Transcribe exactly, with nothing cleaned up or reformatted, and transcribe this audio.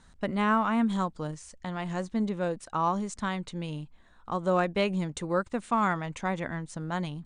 But now I am helpless, and my husband devotes all his time to me, although I beg him to work the farm and try to earn some money.